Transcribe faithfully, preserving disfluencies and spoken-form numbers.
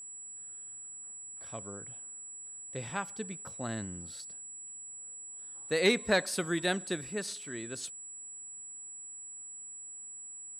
covered. They have to be cleansed. The apex of redemptive history, the